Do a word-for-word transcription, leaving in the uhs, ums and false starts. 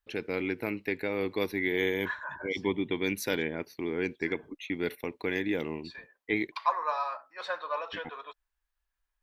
Cioè, tra le tante ca- cose che avrei Sì, potuto pensare, assolutamente sì, Cappuccì per falconeria non... sì. E Allora, io sento dall'accento che tu